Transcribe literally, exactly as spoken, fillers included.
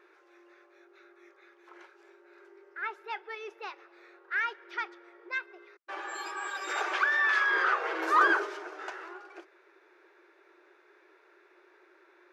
I step where you step. I touch nothing.